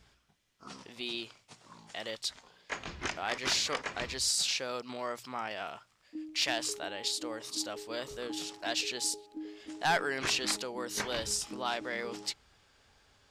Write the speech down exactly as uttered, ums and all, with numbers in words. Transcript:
V edit. I just show I just showed more of my uh, chest that I store stuff with. There's that's just that room's just a worthless library with